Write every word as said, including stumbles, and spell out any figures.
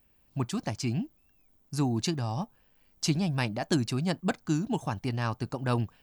một chút tài chính. Dù trước đó, chính anh Mạnh đã từ chối nhận bất cứ một khoản tiền nào từ cộng đồng